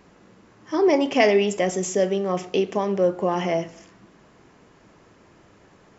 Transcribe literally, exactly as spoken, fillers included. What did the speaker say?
how many calories does a serving of Apom Berkuah have